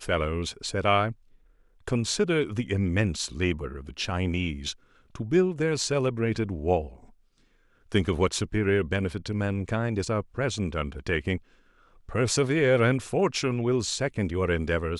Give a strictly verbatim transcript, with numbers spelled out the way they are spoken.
"Fellows," said I, "consider the immense labor of the Chinese to build their celebrated wall. Think of what superior benefit to mankind is our present undertaking. Persevere, and fortune will second your endeavors.